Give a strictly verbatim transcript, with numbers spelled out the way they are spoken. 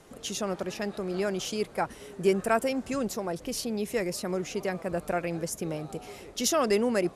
Ci sono trecento milioni circa di entrate in più, insomma, il che significa che siamo riusciti anche ad attrarre investimenti. Ci sono dei numeri